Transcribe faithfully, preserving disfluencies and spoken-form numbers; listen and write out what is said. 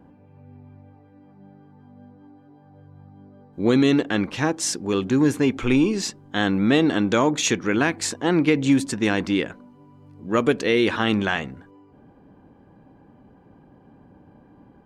Women and cats will do as they please, and men and dogs should relax and get used to the idea. Robert A. Heinlein.